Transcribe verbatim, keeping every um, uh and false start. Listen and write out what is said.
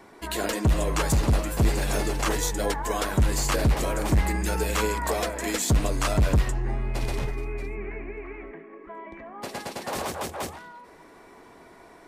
Counting all rest and I be feeling hella rich. No Brian, hundred step, gotta make another hit. God, bitch, in my life.